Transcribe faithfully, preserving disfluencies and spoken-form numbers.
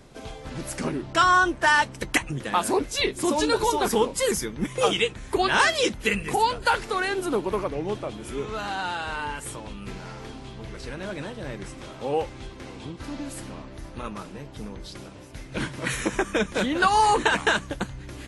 ぶつかる。コンタクトガンみたいな。あ、そっちそっちのコンタクト。そっちですよ。目入れ、何言ってんですか。コンタクトレンズのことかと思ったんです。うわー、そんな僕が知らないわけないじゃないですか。お、本当ですか。まあまあね、昨日知ったんです。昨日か